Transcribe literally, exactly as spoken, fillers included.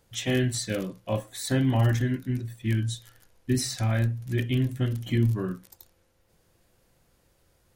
chancel of Saint Martin in the Fields beside the Infant Gilbert.